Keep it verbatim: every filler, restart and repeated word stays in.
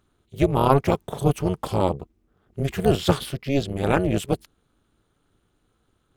یہ مال چُھ اکھ كھوژوُن خواب ۔ مےٚ چھُنہٕ زانٛہہ سُہ چیز میلان یُس بہٕ